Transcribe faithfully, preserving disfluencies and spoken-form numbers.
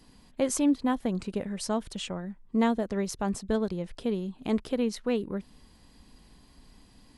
It seemed nothing to get herself to shore, now that the responsibility of Kitty and Kitty's weight were